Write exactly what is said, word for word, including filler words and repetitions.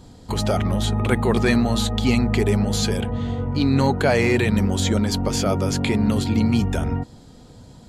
Acostarnos, recordemos quién queremos ser y no caer en emociones pasadas que nos limitan.